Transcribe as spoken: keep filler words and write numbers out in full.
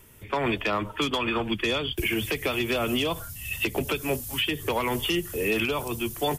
On était un peu dans les embouteillages. Je sais qu'arriver à New York, c'est complètement bouché, c'est ralenti. Et l'heure de pointe